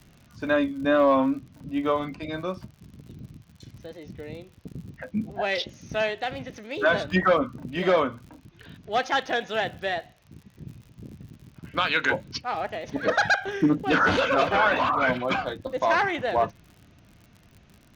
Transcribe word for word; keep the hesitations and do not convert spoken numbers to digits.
So now, now, um, you go in King Endos? Says he's green. Wait, so that means it's me Nash, then. you going, you yeah. going. Watch how it turns red, bet. No, you're good. Oh, okay. Wait, it's Harry then.